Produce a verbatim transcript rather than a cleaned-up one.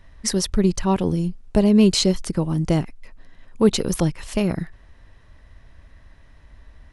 This was pretty toddly, but I made shift to go on deck, which it was like a fair.